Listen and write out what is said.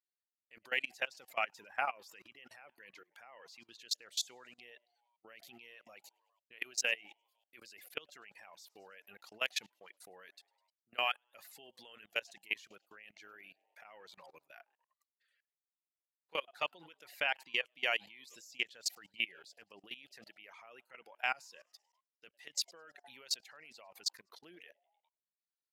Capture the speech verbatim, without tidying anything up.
And Brady testified to the House that he didn't have grand jury powers. He was just there sorting it, ranking it. Like it was a it was a filtering house for it and a collection point for it, not a full-blown investigation with grand jury powers and all of that. Quote, coupled with the fact the F B I used the C H S for years and believed him to be a highly credible asset, the Pittsburgh U S Attorney's Office concluded